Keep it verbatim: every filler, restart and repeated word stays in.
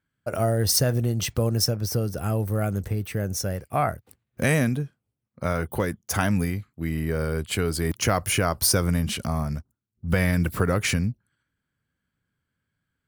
what our seven inch bonus episodes over on the Patreon site are. And uh, quite timely, we uh, chose a Chop Shop seven inch on band production.